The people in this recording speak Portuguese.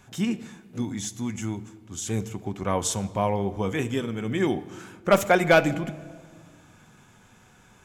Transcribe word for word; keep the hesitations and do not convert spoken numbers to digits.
aqui do estúdio do Centro Cultural São Paulo, Rua Vergueira, número mil, para ficar ligado em tudo